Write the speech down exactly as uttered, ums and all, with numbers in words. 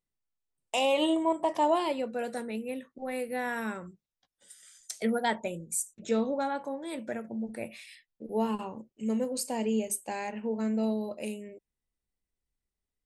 Él monta caballo, pero también él juega, él juega tenis. Yo jugaba con él, pero como que, wow, no me gustaría estar jugando en